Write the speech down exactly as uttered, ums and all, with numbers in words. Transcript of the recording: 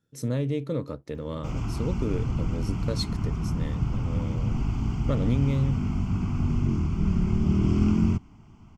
繋いでいくのかっていうのは、すごくやっぱ難しくてですね、あの、ま、あの、人間